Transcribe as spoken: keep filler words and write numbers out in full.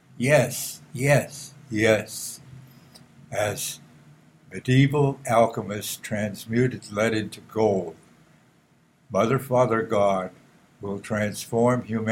Yes, yes, yes. As medieval alchemists transmuted lead into gold, Mother, Father, God will transform humanity